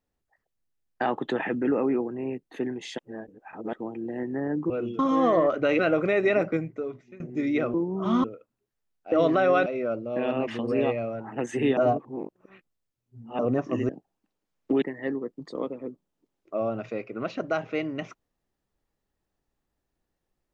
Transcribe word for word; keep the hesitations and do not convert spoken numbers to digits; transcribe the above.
اه كنت بحب له قوي اغنيه فيلم الشغال حضر ولا انا ولا اه ده انا الاغنيه دي انا كنت اوبسيسد بيها اه والله وانا ايوه والله وانا جوايا فظيع اغنيه فظيعه وكان حلو كانت متصوره حلو. اه انا فاكر المشهد ده عارفين الناس